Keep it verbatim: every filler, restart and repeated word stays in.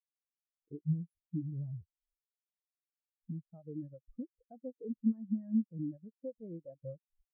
It was my life. My father never put a book into my hands and never forbade a book,